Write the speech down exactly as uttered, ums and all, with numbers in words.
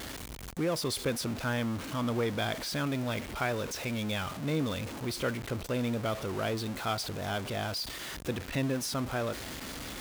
We also spent some time on the way back sounding like pilots hanging out. Namely, we started complaining about the rising cost of avgas, the dependence some pilot